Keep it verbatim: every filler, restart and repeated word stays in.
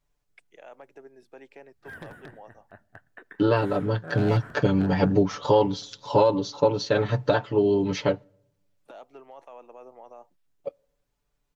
يا ماجدة بالنسبة لي كانت توب قبل المقاطعة. لا لا، ماك ماك ما بحبوش خالص خالص خالص، يعني حتى اكله مش حلو. ده قبل المقاطعة ولا بعد المقاطعة؟